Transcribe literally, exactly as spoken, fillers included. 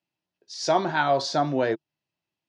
somehow, some way,